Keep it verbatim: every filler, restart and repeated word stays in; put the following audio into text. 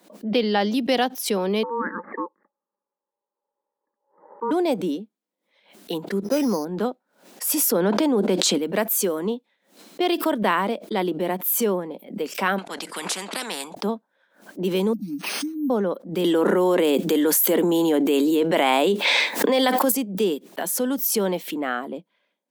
della liberazione. Lunedì, in tutto il mondo, si sono tenute celebrazioni per ricordare la liberazione del campo di concentramento, divenuto simbolo dell'orrore dello sterminio degli ebrei nella cosiddetta soluzione finale,